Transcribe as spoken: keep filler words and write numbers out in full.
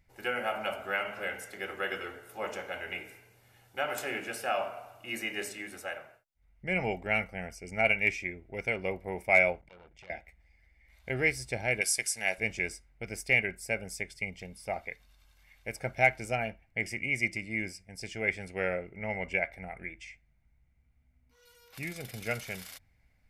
They didn't have enough ground clearance to get a regular floor check underneath. Now I'm going to show you just how easy it is to use this item. Minimal ground clearance is not an issue with our low-profile billet jack. It raises to a height of six point five inches with a standard seven sixteenths inch socket. Its compact design makes it easy to use in situations where a normal jack cannot reach. Used in conjunction